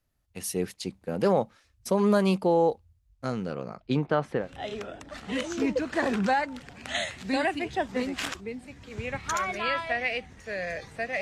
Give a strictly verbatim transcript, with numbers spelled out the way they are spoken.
エスエフ チックな。でも、そんなにこう、なんだろうな、インターステラー。أيوة. You took her bag. بنتي بنتي الكبيرة حرامية سرقت سرقت